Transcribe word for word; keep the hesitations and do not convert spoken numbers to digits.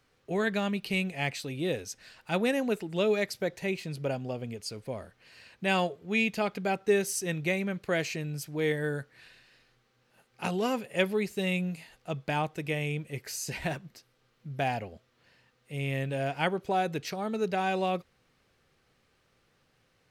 Origami King actually is. I went in with low expectations, but I'm loving it so far. Now, we talked about this in Game Impressions, where I love everything about the game except battle. And uh, I replied, the charm of the dialogue